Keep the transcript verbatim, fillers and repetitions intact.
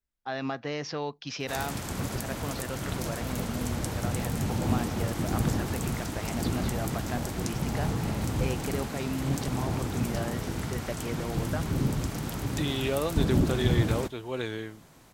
Además de eso, quisiera empezar a conocer otros lugares en el mundo, empezar a viajar un poco más y a, a pesar de que Cartagena es una ciudad bastante turística, eh, creo que hay muchas más oportunidades desde aquí de Bogotá. ¿Y a dónde te gustaría ir? ¿A otros lugares de